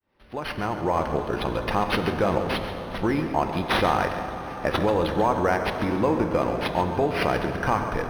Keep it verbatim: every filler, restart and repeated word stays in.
Flush mount rod holders on the tops of the gunnels, three on each side, as well as rod racks below the gunnels on both sides of the cockpit.